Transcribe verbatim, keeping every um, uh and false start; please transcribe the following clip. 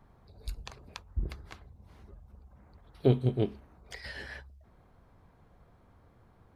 Mh, mh, mh.